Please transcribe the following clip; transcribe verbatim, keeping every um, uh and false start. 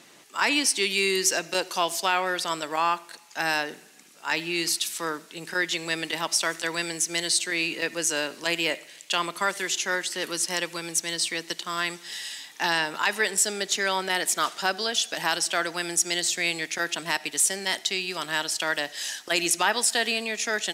I used to use a book called Flowers on the Rock. Uh, I used for encouraging women to help start their women's ministry. It was a lady at John MacArthur's church that was head of women's ministry at the time. Um, I've written some material on that. It's not published, but how to start a women's ministry in your church. I'm happy to send that to you on how to start a ladies' Bible study in your church.